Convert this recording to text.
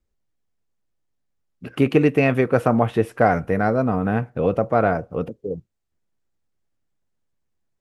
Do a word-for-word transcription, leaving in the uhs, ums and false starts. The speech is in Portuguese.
O que que ele tem a ver com essa morte desse cara? Não tem nada não, né? É outra parada, outra coisa.